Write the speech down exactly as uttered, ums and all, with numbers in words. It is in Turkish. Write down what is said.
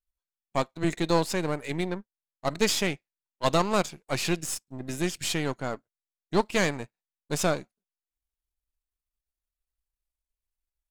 Farklı bir ülkede olsaydı ben eminim. Abi bir de şey, adamlar aşırı disiplinli. Bizde hiçbir şey yok abi. Yok yani. Mesela